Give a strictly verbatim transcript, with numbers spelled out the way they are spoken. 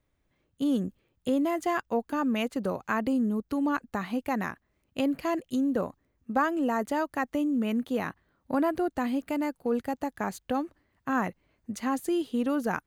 ᱤᱧ ᱮᱱᱟᱡᱟᱜ ᱚᱠᱟ ᱢᱮᱪ ᱫᱚ ᱟᱹᱰᱤ ᱧᱩᱛᱩᱢᱟᱜ ᱛᱟᱦᱮᱸ ᱠᱟᱱᱟ, ᱮᱱᱠᱷᱟᱱ ᱤᱧ ᱫᱚ ᱵᱟᱝ ᱞᱟᱡᱟᱣ ᱠᱟᱛᱮᱧ ᱢᱮᱱ ᱠᱮᱭᱟ ᱚᱱᱟ ᱫᱚ ᱛᱟᱦᱮᱸ ᱠᱟᱱᱟ ᱠᱳᱞᱠᱟᱛᱟ ᱠᱟᱥᱴᱚᱢᱥ ᱟᱨ ᱡᱷᱟᱹᱥᱤ ᱦᱤᱨᱳᱡᱽ ᱟᱜ